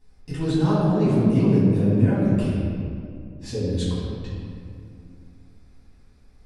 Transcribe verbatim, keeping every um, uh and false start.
"It was not only from England that America came," said Miss Corelli to me.